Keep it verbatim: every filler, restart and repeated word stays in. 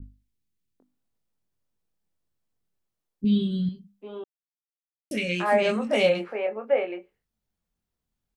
Sim. Sei, foi Aí eu não erro sei, aí dele. foi erro dele.